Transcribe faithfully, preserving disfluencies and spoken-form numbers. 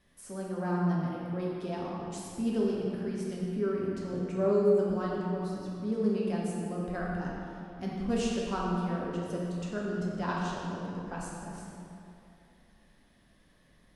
sling around them in a great gale, which speedily increased in fury until it drove the blinded horses reeling against the low parapet and pushed upon the carriage as if determined to dash it over the precipice.